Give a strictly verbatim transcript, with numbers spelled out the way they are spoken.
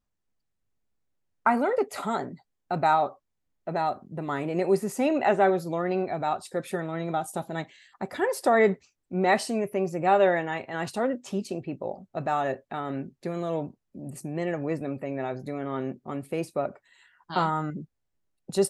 I learned a ton about about the mind. And it was the same as I was learning about scripture and learning about stuff. And I, I kind of started meshing the things together, and I, and I started teaching people about it, um, doing a little, this minute of wisdom thing that I was doing on, on Facebook, huh. um, just